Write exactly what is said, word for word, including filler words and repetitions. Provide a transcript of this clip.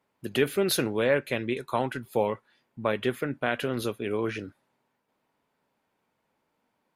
The difference in wear can be accounted for by different patterns of erosion.